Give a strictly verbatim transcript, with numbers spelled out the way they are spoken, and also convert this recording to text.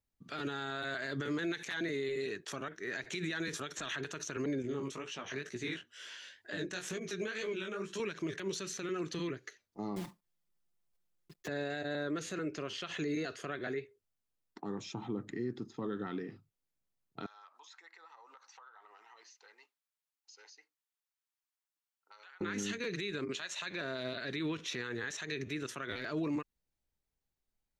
انا بما انك يعني اتفرجت اكيد يعني اتفرجت على حاجات اكتر مني، لان انا ما اتفرجتش على حاجات كتير. انت فهمت دماغي من اللي انا قلته لك، من الكام مسلسل اللي انا قلته لك. اه انت مثلا ترشح لي ايه اتفرج عليه؟ ارشح لك ايه تتفرج عليه؟ آه بص، كده كده هقول لك اتفرج على مان هايست تاني اساسي. انا عايز آه حاجه جديده، مش عايز حاجه ري واتش، يعني عايز حاجه جديده اتفرج عليها اول مره.